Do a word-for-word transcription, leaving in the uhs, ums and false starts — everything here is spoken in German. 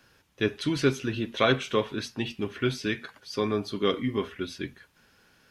Der zusätzliche Treibstoff ist nicht nur flüssig, sondern sogar überflüssig.